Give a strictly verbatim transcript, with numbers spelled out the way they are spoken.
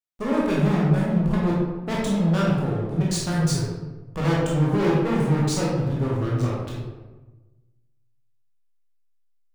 The rope at hand met in public ought to be manifold and expansive, but ought to avoid over-excitement and over-anxiety.